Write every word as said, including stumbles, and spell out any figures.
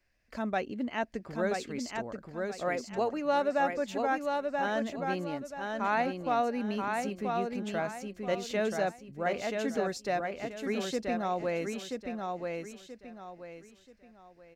come by even at the grocery even store. At the grocery All right, store. What we love about right, Butcher Box, we love about convenience, high quality meat and seafood you can trust that shows up right at your doorstep. Free shipping always. Free shipping always. Free shipping always.